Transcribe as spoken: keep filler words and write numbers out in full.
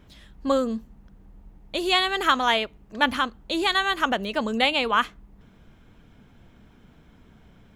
มึงไอ้เฮียนั่นมันทำอะไรมันทำไอ้เฮียนั่นมันทำแบบนี้กับมึงได้ไงวะ